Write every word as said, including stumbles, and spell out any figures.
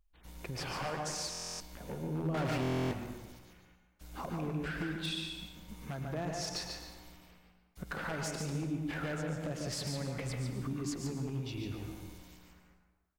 Because hearts love you. Help me to preach my best. But Christ, may you be present with us this morning because we, we, we need you.